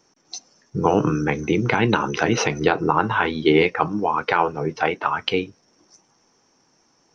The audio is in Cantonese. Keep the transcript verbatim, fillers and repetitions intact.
我唔明點解男仔成日懶係嘢咁話教女仔打機